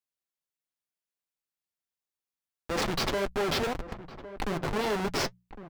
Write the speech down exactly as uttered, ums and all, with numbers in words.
The sixth floor portion includes